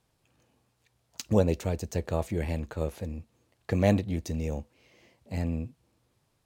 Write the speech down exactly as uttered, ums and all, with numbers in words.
when they tried to take off your handcuff and commanded you to kneel. And